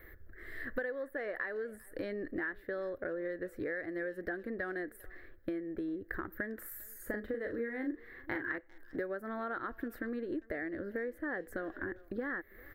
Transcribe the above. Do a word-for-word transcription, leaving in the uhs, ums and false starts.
But I will say, I was in Nashville earlier this year, and there was a Dunkin' Donuts in the conference center that we were in, and I there wasn't a lot of options for me to eat there, and it was very sad. So, I, yeah.